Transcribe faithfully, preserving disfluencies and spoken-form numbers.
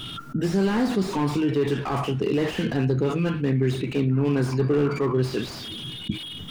This alliance was consolidated after the election and the government members became known as Liberal Progressives.